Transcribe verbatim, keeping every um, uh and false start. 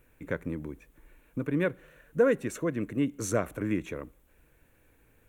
как-нибудь. Например, давайте сходим к ней завтра вечером.